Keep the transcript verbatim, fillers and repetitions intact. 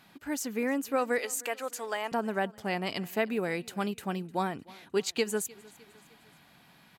Perseverance rover is scheduled to land on the Red Planet in February twenty twenty-one, which gives us